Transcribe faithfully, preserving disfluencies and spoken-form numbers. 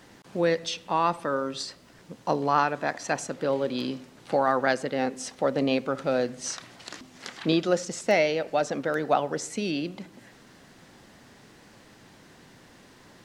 which offers a lot of accessibility for our residents, for the neighborhoods. Needless to say, it wasn't very well received.